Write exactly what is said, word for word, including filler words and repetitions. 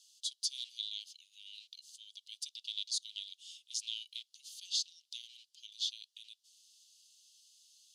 to turn her life around for the better. Dikele Discongela is now a professional diamond polisher and a